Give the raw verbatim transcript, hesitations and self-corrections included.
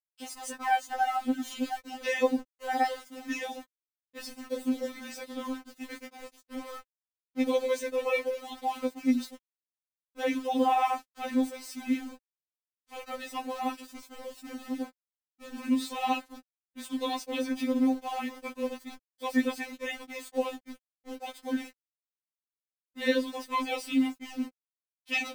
Esse você vai acelerar no China, entendeu? Caralho, entendeu? Esse foi o fundo que você não tem que ter sistema. Enquanto você trabalha com uma corda com isso. Daí eu vou lá, aí eu ofensivo. A cabeça baixa, se esforçando. Eu no saco. Escutar umas coisas antigas do meu pai. Só fica sem treino, quem escolhe. Não pode escolher. E aí as outras coisas é assim, meu filho. Quem não